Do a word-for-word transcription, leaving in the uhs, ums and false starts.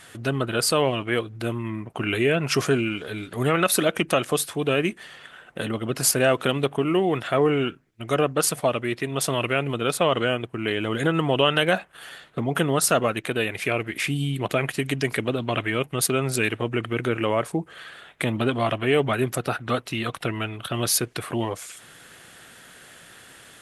قدام مدرسة وعربية قدام كلية، نشوف ال... ال... ونعمل نفس الأكل بتاع الفاست فود عادي، الوجبات السريعة والكلام ده كله، ونحاول نجرب بس في عربيتين، مثلا عربية عند مدرسة وعربية عند كلية. لو لقينا ان الموضوع نجح فممكن نوسع بعد كده. يعني في عربي في مطاعم كتير جدا كانت بدأ بعربيات، مثلا زي ريبابليك برجر لو عارفه، كان بادئ بعربية وبعدين فتح دلوقتي أكتر من خمس ست فروع في